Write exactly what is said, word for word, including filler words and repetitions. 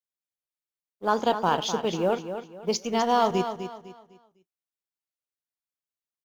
L'altra part superior, destinada a auditoris.